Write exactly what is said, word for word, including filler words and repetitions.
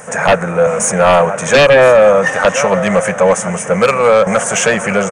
اتحاد الصناعه والتجاره، اتحاد الشغل ديما في تواصل مستمر، نفس الشيء في لجنه